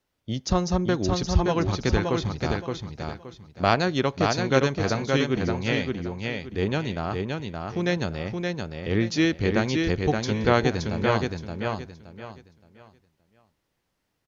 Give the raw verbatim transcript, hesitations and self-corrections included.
이천삼백오십삼억을 받게 될 것입니다. 만약 이렇게 증가된 배당 수익을 이용해 내년이나 후내년에 엘지의 배당이 대폭 증가하게 된다면